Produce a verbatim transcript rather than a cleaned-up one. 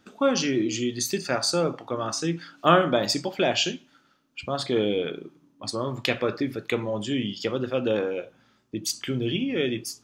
Pourquoi j'ai, j'ai décidé de faire ça pour commencer? Un, ben c'est pour flasher. Je pense que en ce moment, vous capotez, vous faites comme mon Dieu, il est capable de faire de, des petites clowneries, des petites...